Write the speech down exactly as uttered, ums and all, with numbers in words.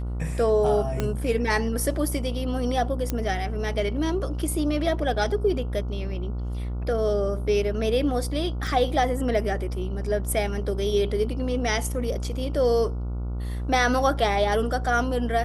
तो फिर मैम मुझसे पूछती थी कि मोहिनी आपको किस में जाना है, फिर मैं कहती थी मैम किसी में भी आप लगा दो, कोई दिक्कत नहीं है मेरी। तो फिर मेरे मोस्टली हाई क्लासेस में लग जाती थी, मतलब सेवन्थ हो गई, एट हो गई, क्योंकि मेरी मैथ्स थोड़ी अच्छी थी। तो मैमों का क्या है यार, उनका काम मिल रहा है